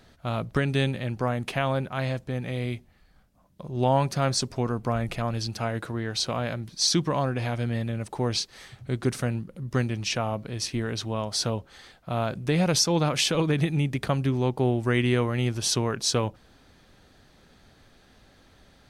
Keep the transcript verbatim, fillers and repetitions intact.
uh, Brendan and Brian Callen. I have been a long-time supporter of Brian Callen his entire career, so I am super honored to have him in. And, of course, a good friend Brendan Schaub is here as well. So uh, they had a sold-out show. They didn't need to come do local radio or any of the sort. So